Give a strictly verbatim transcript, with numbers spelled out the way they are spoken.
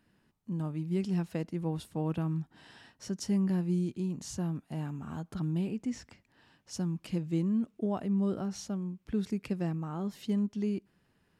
Når vi virkelig har fat i vores fordomme, så tænker vi en, som er meget dramatisk, som kan vende ord imod os, som pludselig kan være meget fjendtlig.